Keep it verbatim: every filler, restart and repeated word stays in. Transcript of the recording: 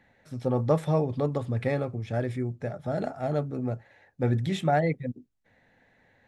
تنضفها وتنضف مكانك ومش عارف ايه وبتاع، فلا انا ب... ما ما بتجيش معايا كده.